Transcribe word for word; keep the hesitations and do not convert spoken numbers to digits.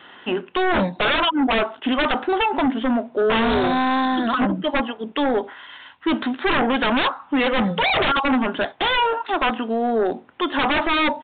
또 응. 너랑 막 길 가다 풍선껌 주워 먹고 아~ 안 웃겨가지고 또 그게 부풀어 오르잖아? 얘가 응. 또 날아가는 감자 엥 해가지고 또 잡아서